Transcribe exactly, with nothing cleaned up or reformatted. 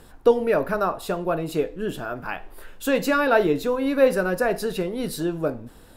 都没有看到相关的一些日程安排，所以接下来也就意味着呢，在之前一直稳